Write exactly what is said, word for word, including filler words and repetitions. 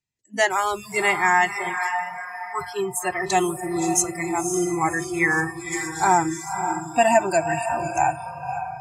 Then I'm going to add, like, workings that are done with the moons. Like, I have moon water here, um, but I haven't got very far with that.